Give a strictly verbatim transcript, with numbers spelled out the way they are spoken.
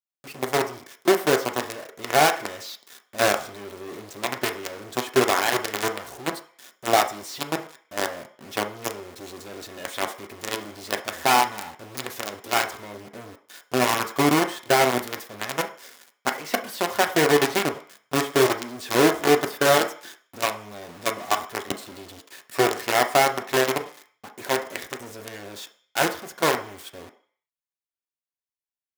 heb je bijvoorbeeld een oefenwedstrijd tegen Heracles uh, gedurende de interlandperiode. Toen speelde hij heel erg goed. Dan laat hij het zien. Uh, Jamil, die zit wel eens in de F C Afrika Daily, die zegt bij Ghana, het middenveld draait gewoon om Mohamed Kudus. Daar moeten we het van hebben. Maar ik zou het zo graag weer willen zien. Nu speelde hij iets hoger op het veld dan, uh, dan de achterpositie die hij vorig jaar vaak bekleedde. Maar ik hoop echt dat het er weer eens uit gaat komen of zo.